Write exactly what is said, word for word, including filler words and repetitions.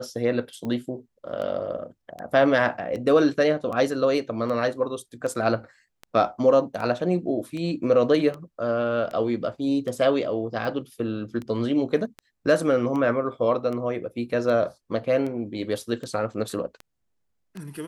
بس هي اللي بتستضيفه. آه، فاهم؟ الدول الثانيه هتبقى عايزه اللي هو ايه، طب ما انا عايز برضه استضيف كاس العالم. فمراد علشان يبقوا في مرضيه، آه، او يبقى في تساوي او تعادل في ال- في التنظيم وكده، لازم ان هم يعملوا الحوار ده، ان هو يبقى في كذا مكان بي- بيستضيف كاس العالم في نفس الوقت. يعني كمان